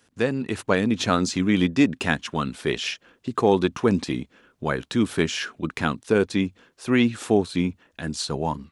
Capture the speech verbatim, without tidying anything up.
Then, if by any chance he really did catch one fish, he called it twenty, while two fish would count thirty, three forty, and so on.